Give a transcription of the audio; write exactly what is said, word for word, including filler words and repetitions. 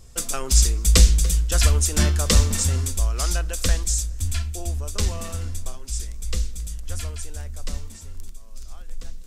Bouncing, just bouncing like a bouncing ball under the fence, over the wall, bouncing, just bouncing like a bouncing.